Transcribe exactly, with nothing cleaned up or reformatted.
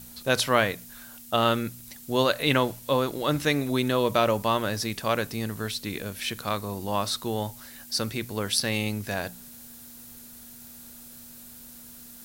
That's right. Um, well, you know, one thing we know about Obama is he taught at the University of Chicago Law School. Some people are saying that